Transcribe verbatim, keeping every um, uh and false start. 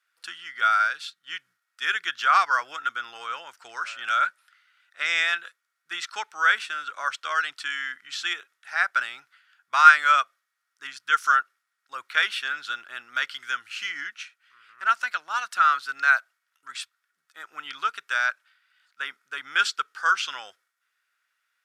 to you guys. You did a good job, or I wouldn't have been loyal, of course, right. you know. And these corporations are starting to, you see it happening, buying up these different locations and, and making them huge. Mm-hmm. And I think a lot of times in that, when you look at that, they they miss the personal